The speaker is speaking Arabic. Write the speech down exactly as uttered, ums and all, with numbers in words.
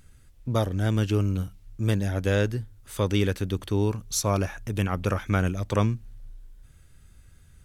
برنامج من إعداد فضيلة الدكتور صالح بن عبد الرحمن الأطرم،